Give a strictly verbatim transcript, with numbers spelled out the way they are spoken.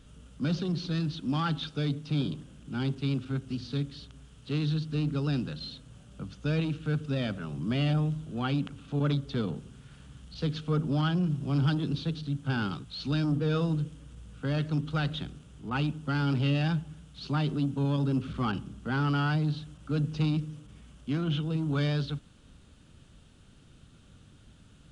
Missing since March thirteenth, nineteen fifty-six, Jesus D. Galindez of thirty-fifth Avenue, male, white, forty-two, six foot one, one hundred sixty pounds, slim build, fair complexion, light brown hair, slightly bald in front, brown eyes, good teeth, usually wears a